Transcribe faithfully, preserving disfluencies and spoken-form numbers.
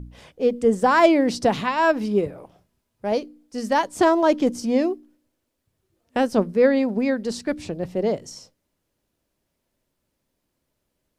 It desires to have you, right? Does that sound like it's you? That's a very weird description if it is.